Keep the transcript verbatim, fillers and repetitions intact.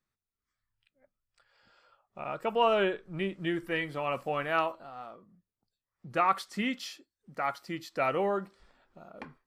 Uh, a couple other neat new things I want to point out. Uh, Docs Teach, docs teach dot org. Uh,